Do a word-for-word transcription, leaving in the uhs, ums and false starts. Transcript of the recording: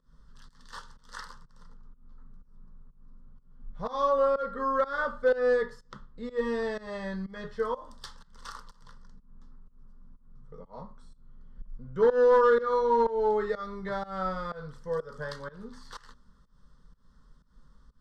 Holographics, Ian Mitchell for the Hawks. Dorio Young Guns for the Penguins.